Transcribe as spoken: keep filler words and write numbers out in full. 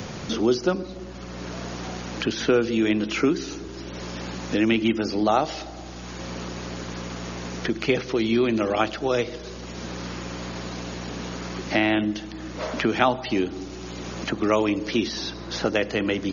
wisdom to serve you in the truth, that He may give us love to care for you in the right way, and to help you to grow in peace, so that there may be